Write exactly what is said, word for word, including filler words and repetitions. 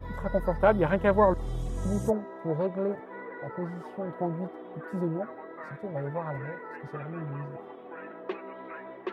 Très confortable, il n'y a rien qu'à voir le bouton pour régler la position de conduite des petits oignons. Surtout, on va aller voir à l'arrière, parce que c'est vraiment une musique.